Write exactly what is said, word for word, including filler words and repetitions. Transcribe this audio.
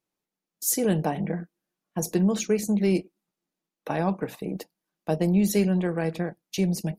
Seelenbinder has been most recently biographied by the New Zealander writer James Mc